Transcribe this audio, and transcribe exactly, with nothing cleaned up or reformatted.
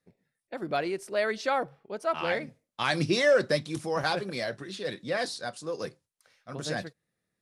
Everybody, it's Larry Sharpe. What's up, Larry? I'm, I'm here. Thank you for having me. I appreciate it. Yes, absolutely. one hundred percent. Well,